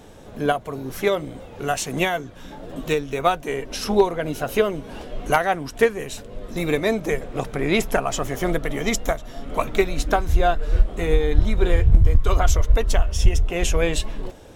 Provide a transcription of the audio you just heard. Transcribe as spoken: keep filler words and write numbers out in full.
la producción, la señal del debate, su organización, la hagan ustedes libremente, los periodistas, la asociación de periodistas, cualquier instancia eh, libre de toda sospecha, si es que eso es